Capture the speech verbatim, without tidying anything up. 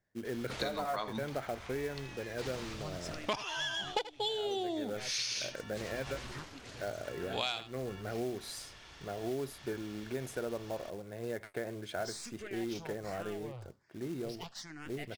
الاختيار العقدان ده حرفيا بني ادم بني ادم يعني مجنون مهووس مهووس بالجنس لدى المرأة وان هي كائن مش عارف فيه ايه وكائن وعارف ايه. طب ليه يابا ليه ما